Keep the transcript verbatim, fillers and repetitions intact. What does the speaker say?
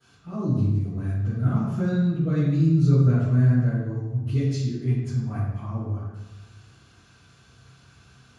I'll give you land enough, and by means of that land I will get you into my power.